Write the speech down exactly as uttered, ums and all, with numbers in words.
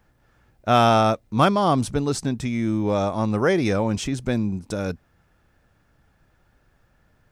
Uh, my mom's been listening to you uh, on the radio, and she's been uh,